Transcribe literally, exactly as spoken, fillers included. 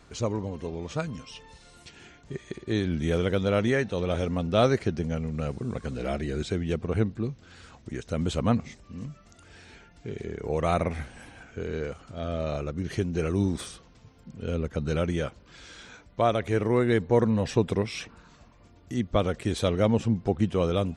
Les hablo como todos los años. El Día de la Candelaria y todas las hermandades que tengan una, bueno, la Candelaria de Sevilla, por ejemplo, hoy está en besamanos, ¿no? Eh, orar eh, a la Virgen de la Luz, a la Candelaria, para que ruegue por nosotros y para que salgamos un poquito adelante.